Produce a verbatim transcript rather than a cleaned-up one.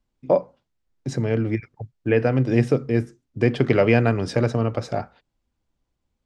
Oh, se me había olvidado completamente. Eso es, de hecho, que lo habían anunciado la semana pasada.